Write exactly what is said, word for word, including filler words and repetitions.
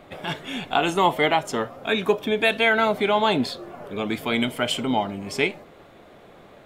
That is no fair, that, sir. I'll go up to my bed there now if you don't mind. I'm going to be fine and fresh for the morning, you see.